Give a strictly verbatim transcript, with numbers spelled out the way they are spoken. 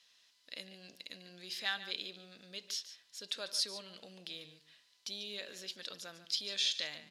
in, inwiefern wir eben mit Situationen umgehen, die sich mit unserem Tier stellen.